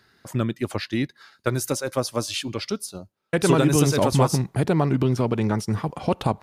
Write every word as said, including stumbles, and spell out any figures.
damit ihr versteht, dann ist das etwas, was ich unterstütze. Hätte, so, man, übrigens auch etwas, machen, hätte man übrigens auch bei den ganzen Hot Tub